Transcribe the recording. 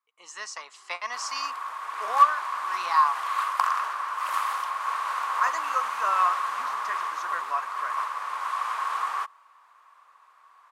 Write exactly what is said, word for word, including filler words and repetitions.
Is this a fantasy or reality? I think you'll, uh, Houston Texans deserve a lot of credit.